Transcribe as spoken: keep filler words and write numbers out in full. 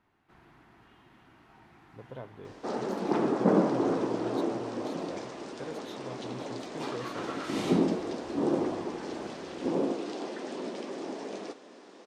Naprawdę. Teraz trzeba pomyśleć tylko o sobie.